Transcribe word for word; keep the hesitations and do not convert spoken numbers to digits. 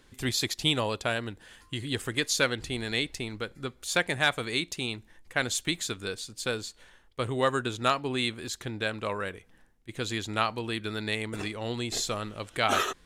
three sixteen all the time, and you, you forget seventeen and eighteen. But the second half of eighteen kind of speaks of this. It says, "But whoever does not believe is condemned already, because he has not believed in the name of the only Son of God."